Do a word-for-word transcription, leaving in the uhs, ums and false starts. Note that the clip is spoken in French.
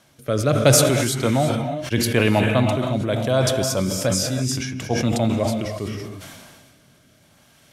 phase-là parce que justement, j'expérimente plein de trucs en Black Hat, que ça me fascine, que je suis trop content de voir ce que je peux